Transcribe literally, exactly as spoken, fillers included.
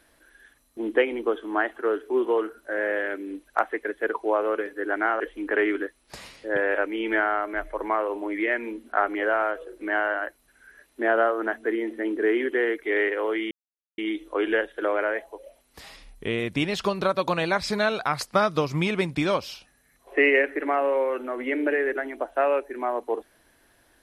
un técnico, es un maestro del fútbol, eh, hace crecer jugadores de la nada, es increíble. Eh, a mí me ha, me ha formado muy bien, a mi edad me ha, me ha dado una experiencia increíble que hoy, hoy le, se lo agradezco. Eh, ¿Tienes contrato con el Arsenal hasta dos mil veintidós? Sí, he firmado en noviembre del año pasado, he firmado por